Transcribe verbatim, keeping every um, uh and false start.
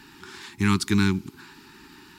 You know, it's going to